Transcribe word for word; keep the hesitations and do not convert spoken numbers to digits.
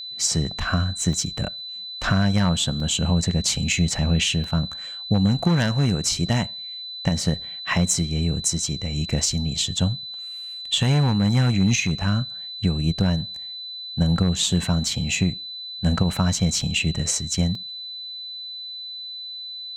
是他自己的，他要什么时候这个情绪才会释放。我们固然会有期待，但是孩子也有自己的一个心理时钟，所以我们要允许他有一段能够释放情绪，能够发泄情绪的时间。